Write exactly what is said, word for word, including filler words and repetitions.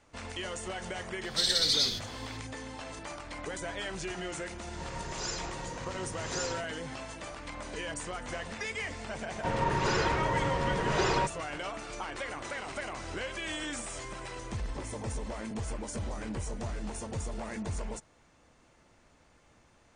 Yo, swag back big for girls them. Where's that A M G music? Produced by Kurt Riley. Yeah, swag back diggy. That's why, no? Alright, take it on, take it on, take it on. Ladies! Bossa bossa wine, bossa bossa wine, bossa wine, bossa bossa wine, bossa bossa.